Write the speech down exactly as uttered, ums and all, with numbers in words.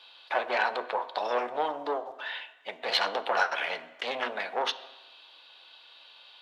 estar viajando por todo el mundo, empezando por Argentina, me gusta.